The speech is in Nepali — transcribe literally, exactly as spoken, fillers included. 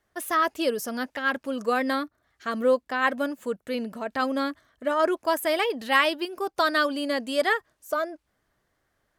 साथीहरूसँग कारपुल गर्न, हाम्रो कार्बन फुटप्रिन्ट घटाउन र अरू कसैलाई ड्राइभिङको तनाउ लिन दिएर सन्